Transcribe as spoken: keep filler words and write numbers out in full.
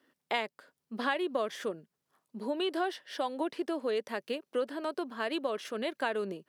এক. ভারী বর্ষণ। ভূমিধস সংগঠিত হয়ে থাকে প্রধানত ভারী বর্ষণের কারণে।